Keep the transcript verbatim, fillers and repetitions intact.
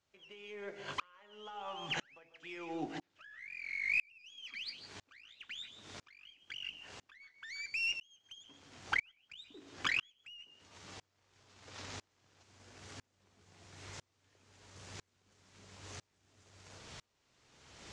Dear, I love but you.